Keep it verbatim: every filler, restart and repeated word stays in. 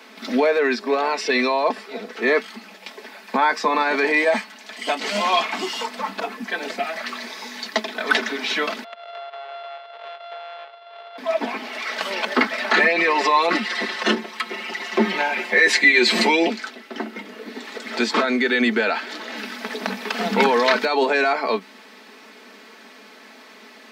Weather is glassing off. Yep. Mark's on over here. Oh, I was going to say, that was a good shot. Daniel's on. Esky is full. Just doesn't get any better. All right, double header of